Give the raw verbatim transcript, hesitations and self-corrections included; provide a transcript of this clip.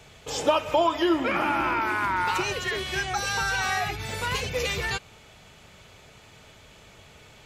It's not for you! Ah! Teacher, goodbye! Teacher, goodbye!